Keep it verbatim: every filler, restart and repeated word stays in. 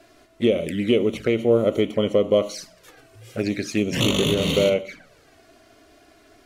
yeah, you get what you pay for. I paid twenty-five bucks. As you can see, the speaker here on the back.